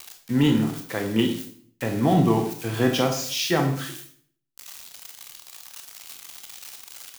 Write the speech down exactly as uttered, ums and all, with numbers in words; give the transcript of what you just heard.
Min kaj mi en mondo reĝas ĉiam tri.